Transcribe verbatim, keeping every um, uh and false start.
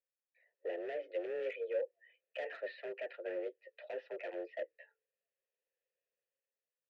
La messe de Minirio, quatre cent quatre-vingt-huit trois cent quarante-sept.